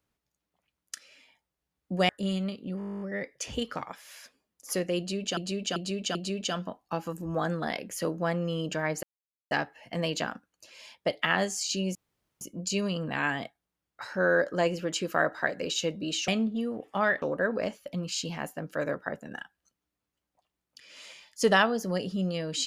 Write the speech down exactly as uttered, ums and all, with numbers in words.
when in your takeoff. So they do jump, do jump, do jump, do jump off of one leg. So one knee drives up and they jump. But as she's doing that, her legs were too far apart. They should be short. And you are shoulder width, and she has them further apart than that. So that was what he knew she